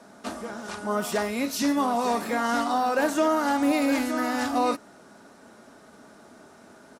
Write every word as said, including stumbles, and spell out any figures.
ما شهید چی ما آرزو همینه.